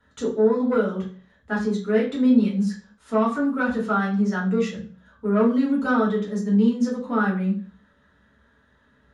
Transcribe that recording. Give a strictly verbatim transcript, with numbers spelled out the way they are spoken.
to all the world that his great dominions, far from gratifying his ambition, were only regarded as the means of acquiring